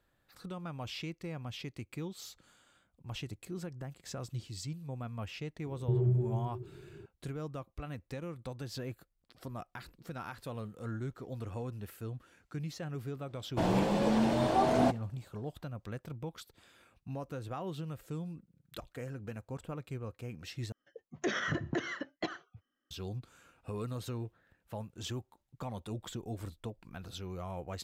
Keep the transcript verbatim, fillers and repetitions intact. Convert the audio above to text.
Het gedaan met Machete en Machete Kills. Machete Kills heb ik denk ik zelfs niet gezien, maar met Machete was al zo... Wow. Terwijl dat Planet Terror, dat is eigenlijk... Ik vind dat echt, vind dat echt wel een, een leuke, onderhoudende film. Ik kan niet zeggen hoeveel dat ik dat zo... Ik heb nog niet gelogd en op Letterboxd. Maar het is wel zo'n film dat ik eigenlijk binnenkort wel een keer wil kijken. Misschien zo'n... Gewoon zo... Van, zo kan het ook zo over de top. Met zo, ja, wat is